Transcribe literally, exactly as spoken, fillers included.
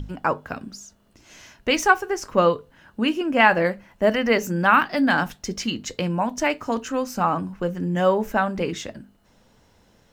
outcomes. Based off of this quote, we can gather that it is not enough to teach a multicultural song with no foundation.